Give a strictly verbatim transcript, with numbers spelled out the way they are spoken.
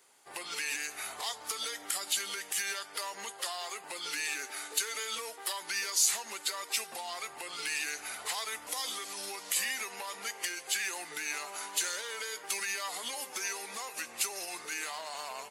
ਬੱਲੀਏ ਅੱਤ ਲੇਖਾਂ ਚ ਲਿਖਿਆ ਕੰਮਕਾਰ ਬੱਲੀਏ ਜਿਹੜੇ ਲੋਕਾਂ ਦੀਆਂ ਸਮਝਾਂ ਚੋਂ ਬਾਹਰ ਬੱਲੀਏ ਹਰ ਪਲ ਨੂੰ ਅਖੀਰ ਮੰਨ ਕੇ ਜਿਉਂਦੇ ਆ ਜਿਹੜੇ ਦੁਨੀਆ ਹਲਾਉਂਦੇ ਉਹਨਾਂ ਵਿੱਚੋਂ ਹੁੰਦੇ ਆ।